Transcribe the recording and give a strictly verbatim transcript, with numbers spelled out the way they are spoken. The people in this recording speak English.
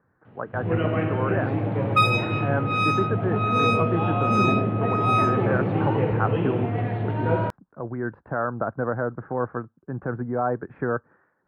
like I think historically, um, they basically updated the rules for what you can do in there. It's called capsules, which is a weird term that I've never heard before for in terms of U I, but sure.